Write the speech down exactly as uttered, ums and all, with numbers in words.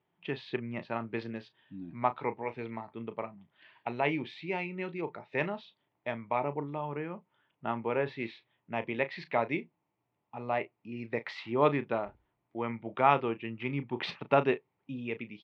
και σε, μια, σε ένα business ναι. μακροπρόθεσμα το πράγμα. Αλλά η ουσία είναι ότι ο καθένας είναι πάρα πολύ ωραίο να μπορέσεις να επιλέξεις κάτι, αλλά η δεξιότητα που είναι που κάτω και εκείνη που εξαρτάται η επιτυχία